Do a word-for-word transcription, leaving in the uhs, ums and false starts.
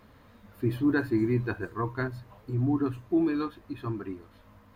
Fisuras y grietas de rocas, y muros húmedos y sombríos.